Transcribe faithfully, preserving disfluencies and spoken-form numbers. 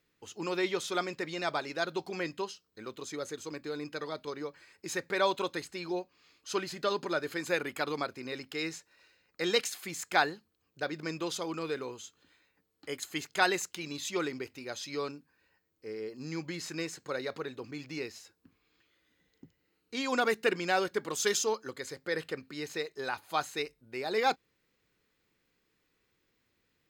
Uno de ellos solamente viene a validar documentos, el otro sí va a ser sometido al interrogatorio, y se espera otro testigo solicitado por la defensa de Ricardo Martinelli, que es el ex fiscal David Mendoza, uno de los ex fiscales que inició la investigación eh, New Business por allá por el dos mil diez. Y una vez terminado este proceso, lo que se espera es que empiece la fase de alegato.